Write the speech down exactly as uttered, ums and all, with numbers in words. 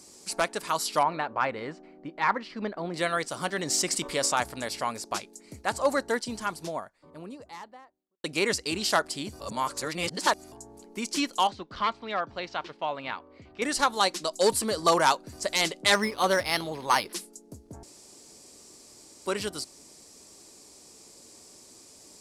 Perspective how strong that bite is, the average human only generates one hundred sixty P S I from their strongest bite. That's over thirteen times more. And when you add that, the gator's eighty sharp teeth, these teeth also constantly are replaced after falling out. Gators have like the ultimate loadout to end every other animal's life. Footage of this